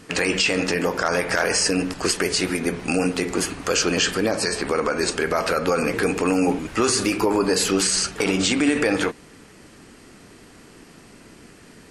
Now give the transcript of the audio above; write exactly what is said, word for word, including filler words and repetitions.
Trei centre locale care sunt cu specific de munte, cu pășune și fâneață. Este vorba despre Batra Dolne, Câmpul Lungu, plus Vicovul de Sus, eligibile pentru